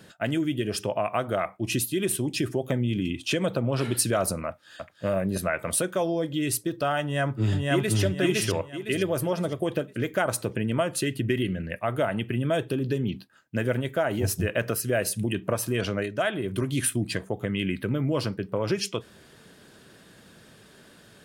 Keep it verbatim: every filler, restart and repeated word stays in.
Они увидели, что, а, ага, участились случаи фокамилии. С чем это может быть связано? Э, не знаю, там, с экологией, с питанием, mm-hmm. или с чем-то mm-hmm. еще. Или, или, возможно, какое-то лекарство принимают все эти беременные. Ага, они принимают талидомид. Наверняка, если mm-hmm. эта связь будет прослежена и далее, в других случаях фокамилии, то мы можем предположить, что